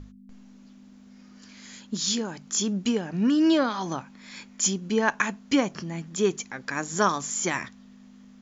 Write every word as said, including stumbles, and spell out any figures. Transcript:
Я тебя меняла тебя опять надеть оказался